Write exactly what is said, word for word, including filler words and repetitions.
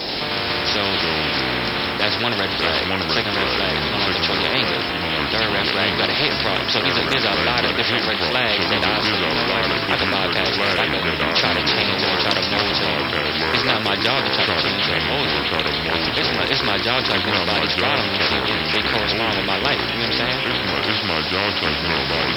So that's one red flag. One Second red flag, you don't control your anger. Third red flag, you got a hate problem. So there's a, there's a lot of different red flags that I can bypass. I can try to change or try to mold you. It's not my job to try to change or mold you. It's my, it's my job to identify these problems and see if they correspond with my life. You know what I'm saying? It's my, it's my job to identify